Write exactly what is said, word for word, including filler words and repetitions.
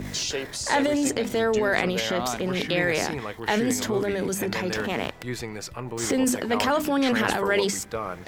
Evans if there were any ships in the area. Evans told him it was the Titanic. Since the Californian had already